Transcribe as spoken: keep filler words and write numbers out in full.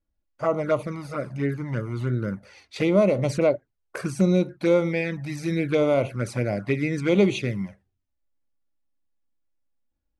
Pardon lafınıza girdim ya, özür dilerim. Şey var ya, mesela kızını dövmeyen dizini döver mesela. Dediğiniz böyle bir şey mi?